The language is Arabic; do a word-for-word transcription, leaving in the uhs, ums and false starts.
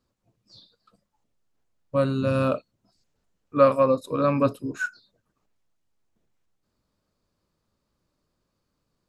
ولا؟ لا غلط، أولان باتور.